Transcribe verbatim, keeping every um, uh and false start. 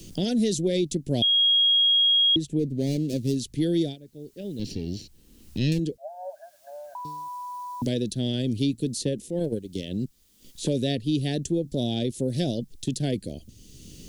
On his way to Prague, with one of his periodical illnesses, and by the time he could set forward again, so that he had to apply for help to Tycho.